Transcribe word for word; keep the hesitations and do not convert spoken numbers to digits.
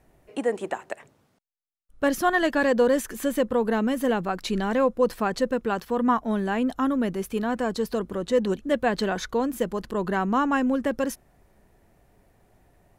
identitate. Persoanele care doresc să se programeze la vaccinare o pot face pe platforma online anume destinată acestor proceduri. De pe același cont se pot programa mai multe persoane.